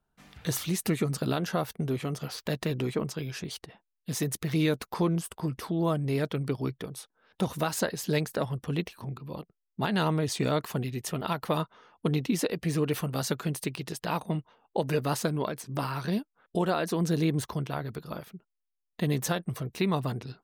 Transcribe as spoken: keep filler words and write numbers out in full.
Es fließt durch unsere Landschaften, durch unsere Städte, durch unsere Geschichte. Es inspiriert Kunst, Kultur, nährt und beruhigt uns. Doch Wasser ist längst auch ein Politikum geworden. Mein Name ist Jörg von Edition Aqua und in dieser Episode von Wasserkünste geht es darum, ob wir Wasser nur als Ware oder als unsere Lebensgrundlage begreifen. Denn in Zeiten von Klimawandel